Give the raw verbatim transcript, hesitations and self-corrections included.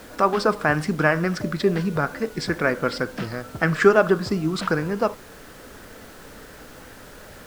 तो आप वो सब फैंसी ब्रांड नेम्स के पीछे नहीं भाग के इसे ट्राई कर सकते हैं। आई एम श्योर आप जब इसे यूज़ करेंगे तो आप